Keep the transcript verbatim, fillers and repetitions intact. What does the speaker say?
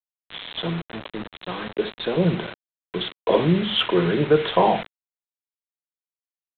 Something inside the cylinder was unscrewing the top.